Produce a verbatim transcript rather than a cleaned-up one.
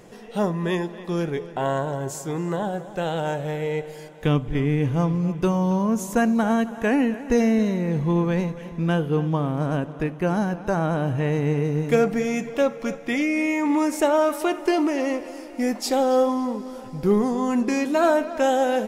हमें कुरआन सुनाता है, कभी हम दो सना करते हुए नगमात गाता है। कभी तपती मुसाफत में ये छाऊं ढूंढ लाता है।